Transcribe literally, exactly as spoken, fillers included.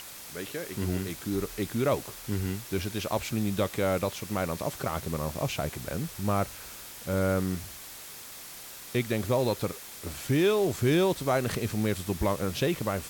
Weet je, ik, mm-hmm. ik, huur, ik huur ook. Mm-hmm. Dus het is absoluut niet dat ik uh, dat soort meiden aan het afkraken ben, aan het afzeiken ben. Maar um, ik denk wel dat er veel, veel te weinig geïnformeerd wordt op belang. En zeker bij